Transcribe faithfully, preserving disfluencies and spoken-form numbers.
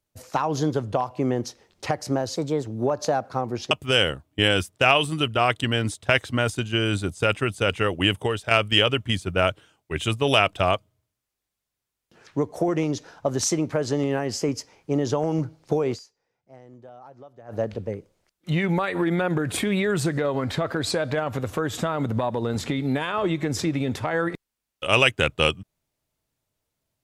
thousands of documents, text messages, WhatsApp conversations. Up there, yes, thousands of documents, text messages, et cetera, et cetera. We, of course, have the other piece of that, which is the laptop. Recordings of the sitting president of the United States in his own voice, and uh, I'd love to have that debate. You might remember two years ago when Tucker sat down for the first time with Bob Alinsky. Now you can see the entire... I like that, though.